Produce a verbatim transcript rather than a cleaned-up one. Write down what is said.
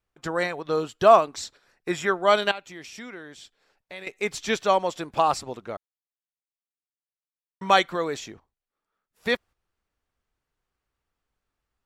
Durant with those dunks is you're running out to your shooters, and it's just almost impossible to guard. Micro issue.